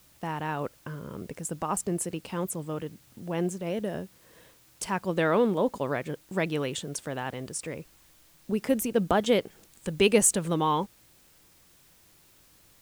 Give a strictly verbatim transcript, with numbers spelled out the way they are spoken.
that out um, because the Boston City Council voted Wednesday to tackle their own local reg- regulations for that industry. We could see the budget, the biggest of them all,